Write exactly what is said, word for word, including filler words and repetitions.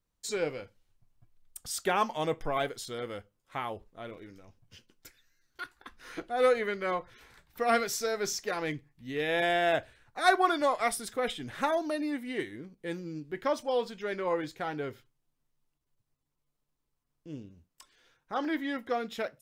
server. Scam on a private server. How? I don't even know. I don't even know. Private server scamming. Yeah. I want to know, ask this question. How many of you, in because Warlords of Draenor is kind of... Hmm. How many of you have gone and checked